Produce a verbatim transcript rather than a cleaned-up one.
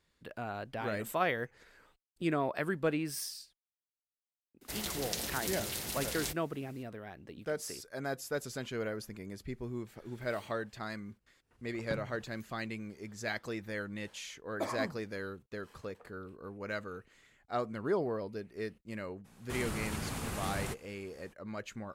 uh, die right. in a fire, you know, everybody's equal, kind yeah. of. Like, there's nobody on the other end that you that's, can see. And that's that's essentially what I was thinking, is people who've who've had a hard time, maybe had a hard time finding exactly their niche or exactly their, their clique or, or whatever. Out in the real world, it, it you know, video games provide a, a much more